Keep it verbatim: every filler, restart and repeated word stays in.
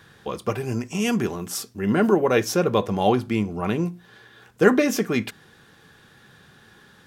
was. But in an ambulance, remember what I said about them always being running? They're basically